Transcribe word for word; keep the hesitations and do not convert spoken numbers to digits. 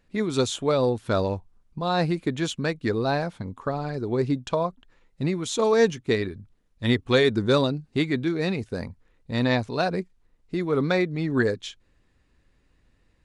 He was a swell fellow. My, he could just make you laugh and cry the way he'd talked, and he was so educated. And he played the villain. He could do anything. And athletic. He would have made me rich.